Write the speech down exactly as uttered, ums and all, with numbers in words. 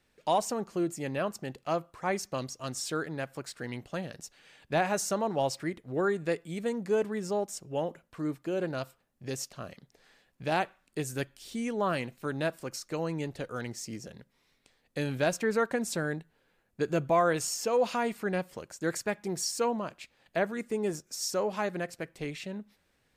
also includes the announcement of price bumps on certain Netflix streaming plans. That has some on Wall Street worried that even good results won't prove good enough this time. That is the key line for Netflix going into earnings season. Investors are concerned that the bar is so high for Netflix. They're expecting so much. Everything is so high of an expectation